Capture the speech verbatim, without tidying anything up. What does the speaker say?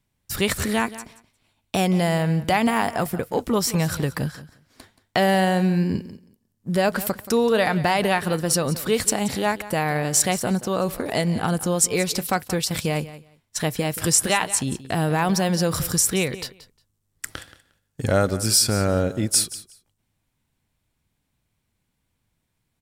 wricht geraakt. En um, daarna over de oplossingen gelukkig. Um, welke factoren eraan bijdragen dat wij zo ontwricht zijn geraakt, daar uh, schrijft Anatol over. En Anatol, als eerste factor zeg jij, schrijf jij frustratie. Uh, waarom zijn we zo gefrustreerd? Ja, dat is uh, iets...